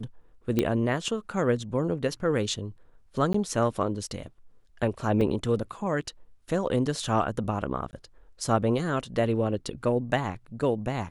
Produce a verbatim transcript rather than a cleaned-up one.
with the unnatural courage born of desperation, flung himself on the step, and climbing into the cart, fell in the straw at the bottom of it, sobbing out that he wanted to go back, go back.